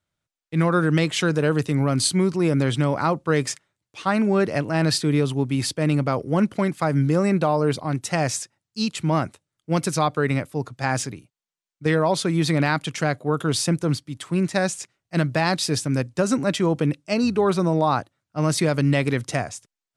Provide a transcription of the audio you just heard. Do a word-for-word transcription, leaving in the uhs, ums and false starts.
In order to make sure that everything runs smoothly and there's no outbreaks, Pinewood Atlanta Studios will be spending about one point five million dollars on tests each month once it's operating at full capacity. They are also using an app to track workers' symptoms between tests and a badge system that doesn't let you open any doors on the lot unless you have a negative test.